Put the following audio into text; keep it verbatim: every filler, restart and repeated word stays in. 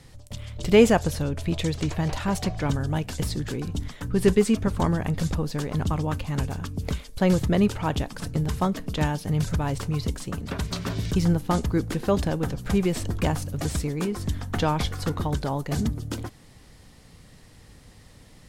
Today's episode features the fantastic drummer Mike Issoudri, who is a busy performer and composer in Ottawa, Canada, playing with many projects in the funk, jazz, and improvised music scene. He's in the funk group Gefilter with a previous guest of the series, Josh So-Called Dolgan.